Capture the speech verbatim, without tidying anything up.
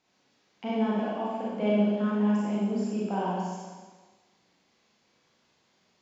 Another offered them bananas and muesli bars.